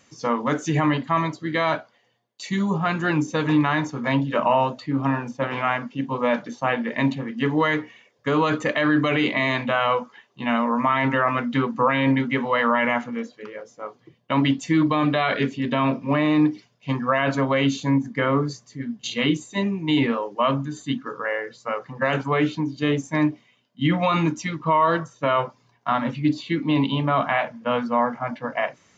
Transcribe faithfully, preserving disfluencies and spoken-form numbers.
So let's see how many comments we got. two hundred seventy-nine, so thank you to all two hundred seventy-nine people that decided to enter the giveaway. Good luck to everybody, and uh, you know, reminder, I'm going to do a brand new giveaway right after this video, so don't be too bummed out if you don't win. Congratulations goes to Jason Neal. Love the secret rare, so congratulations, Jason. You won the two cards, so um, if you could shoot me an email at the zard hunter at